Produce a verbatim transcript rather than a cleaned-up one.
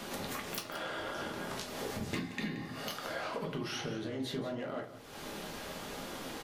Otóż zainicjowanie